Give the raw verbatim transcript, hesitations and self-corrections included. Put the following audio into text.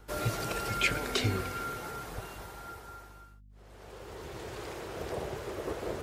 I didn't get the truck too.